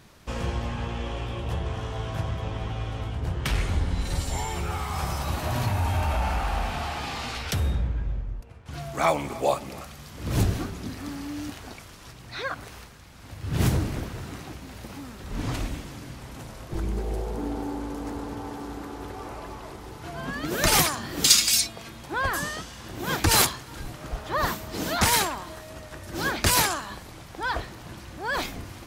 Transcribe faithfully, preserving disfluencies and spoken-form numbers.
Round one.